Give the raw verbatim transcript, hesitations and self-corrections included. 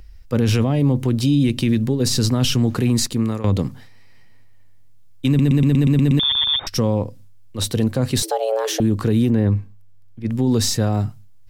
переживаємо події, які відбулися з нашим українським народом. І не, не, не, не, не, не, не, що на сторінках історії нашої України відбулося